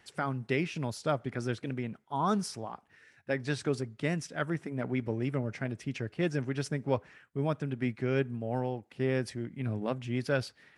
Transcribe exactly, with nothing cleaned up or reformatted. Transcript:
It's foundational stuff because there's going to be an onslaught that just goes against everything that we believe in. We're trying to teach our kids. And if we just think, well, we want them to be good, moral kids who, you know, love Jesus,